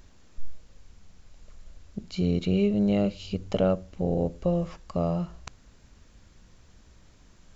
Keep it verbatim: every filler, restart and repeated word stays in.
деревня хитропоповка